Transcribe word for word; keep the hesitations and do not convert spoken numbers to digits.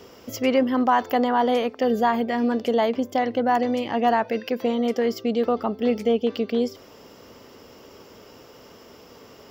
इस वीडियो में हम बात करने वाले हैं एक्टर जाहिद अहमद के लाइफ स्टाइल के बारे में। अगर आप इनके फ़ैन हैं तो इस वीडियो को कंप्लीट देखें, क्योंकि इस